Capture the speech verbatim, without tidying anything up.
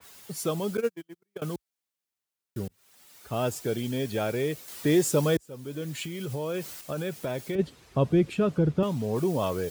સમગ્ર ડિલિવરી અનુભવ, ખાસ કરીને જ્યારે તે સમય સંવેદનશીલ હોય અને પેકેજ અપેક્ષા કરતાં મોડું આવે.